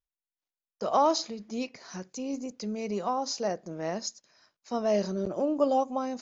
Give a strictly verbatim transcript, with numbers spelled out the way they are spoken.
De ôfslútdyk hat tiisdeitemiddei ôfsletten west fanwegen in ûngelok mei in